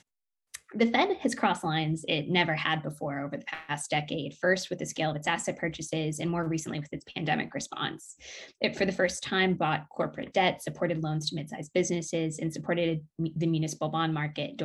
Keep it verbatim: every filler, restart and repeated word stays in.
The Fed has crossed lines it never had before over the past decade, first with the scale of its asset purchases and more recently with its pandemic response. It, for the first time, bought corporate debt, supported loans to mid-sized businesses, and supported the municipal bond market